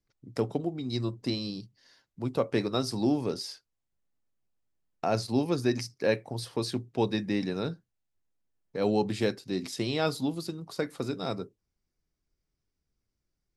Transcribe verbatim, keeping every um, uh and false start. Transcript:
Então, como o menino tem muito apego nas luvas, as luvas dele é como se fosse o poder dele, né? É o objeto dele. Sem as luvas ele não consegue fazer nada.